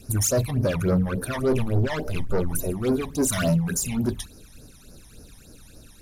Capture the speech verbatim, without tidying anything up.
The second bedroom were covered in a wallpaper with a rivet design that seemed to